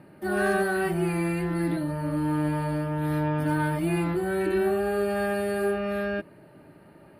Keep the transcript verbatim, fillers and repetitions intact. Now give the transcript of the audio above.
Waheguru Waheguru.